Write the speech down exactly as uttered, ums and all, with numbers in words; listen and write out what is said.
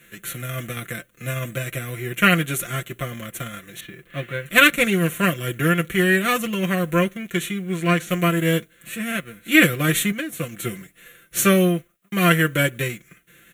Like, so now I'm back at now I'm back out here trying to just occupy my time and shit. Okay. And I can't even front. Like during the period, I was a little heartbroken because she was like somebody that shit happens. Yeah, like she meant something to me. So I'm out here back dating.